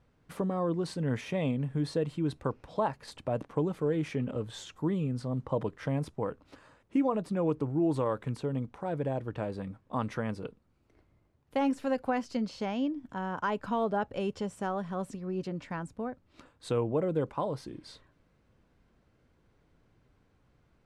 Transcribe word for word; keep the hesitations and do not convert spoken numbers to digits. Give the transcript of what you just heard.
From our listener Shane, who said he was perplexed by the proliferation of screens on public transport. He wanted to know what the rules are concerning private advertising on transit. Thanks for the question, Shane. Uh, I called up H S L Helsinki Region Transport. So what are their policies?